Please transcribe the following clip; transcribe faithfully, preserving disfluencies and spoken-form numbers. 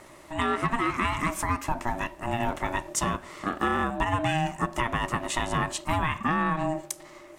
No, I haven't. I, I, I forgot to approve it. I need to approve it. So, um, but it'll be up there by the time the show's launched. Anyway, um,